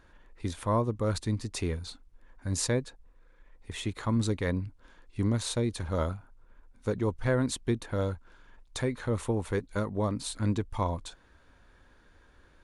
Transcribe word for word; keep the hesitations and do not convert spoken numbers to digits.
His father burst into tears and said, "If she comes again, you must say to her that your parents bid her take her forfeit at once and depart."